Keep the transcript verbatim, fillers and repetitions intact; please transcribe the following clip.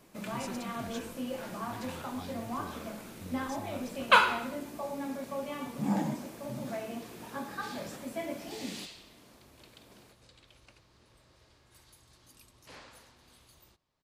Right now, they see a lot of dysfunction in Washington. Not only are we seeing the president's poll numbers go down, but the president's approval rating of Congress is in the teens.